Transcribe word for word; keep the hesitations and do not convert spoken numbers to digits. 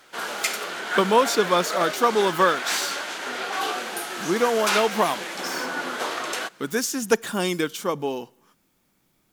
But most of us are trouble averse. We don't want no problems. But this is the kind of trouble